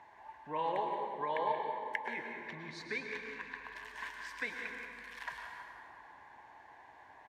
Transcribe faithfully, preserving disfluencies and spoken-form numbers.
Roll, roll. If. Can you speak? Speak.